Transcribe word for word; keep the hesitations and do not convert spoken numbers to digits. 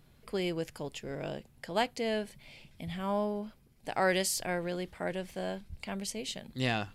with Cultura Collective, and how the artists are really part of the conversation. Yeah,